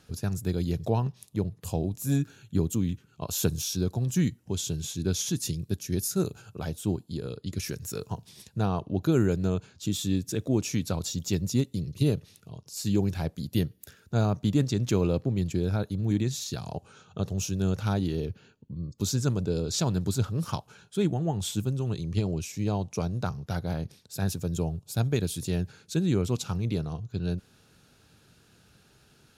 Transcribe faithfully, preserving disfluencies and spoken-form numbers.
有这样子的一个眼光，用投资有助于、呃、省时的工具或省时的事情的决策来做一, 一个选择、哦、那我个人呢，其实在过去早期剪接影片、哦、是用一台笔电，那笔电剪久了不免觉得它的萤幕有点小，呃、同时呢它也嗯，不是这么的效能不是很好，所以往往十分钟的影片我需要转档大概三十分钟，三倍的时间，甚至有的时候长一点哦，可能